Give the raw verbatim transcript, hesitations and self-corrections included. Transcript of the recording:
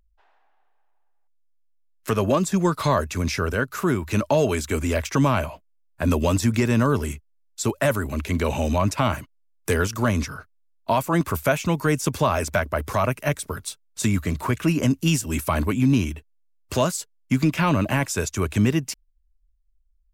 For the ones who work hard to ensure their crew can always go the extra mile, and the ones who get in early so everyone can go home on time, there's Grainger, offering professional-grade supplies backed by product experts so you can quickly and easily find what you need. Plus, you can count on access to a committed team